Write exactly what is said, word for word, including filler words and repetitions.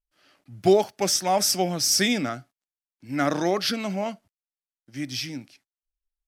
Бог послав свого Сина, народженого від жінки.